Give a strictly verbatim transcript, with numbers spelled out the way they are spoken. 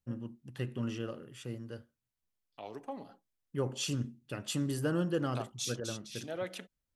bu, bu teknoloji şeyinde. Avrupa mı? Yok, Çin. Yani Çin bizden önde nadir Ya, Ç- fosfaat Ç- elementleri. Çin'e rakip